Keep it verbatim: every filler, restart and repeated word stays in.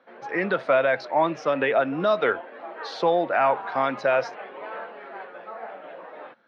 Into FedEx on Sunday, another sold-out contest.